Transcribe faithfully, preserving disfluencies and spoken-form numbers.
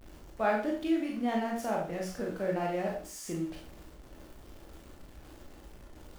पार्थक्य विज्ञानाचा अभ्यास करणाऱ्या सिंथ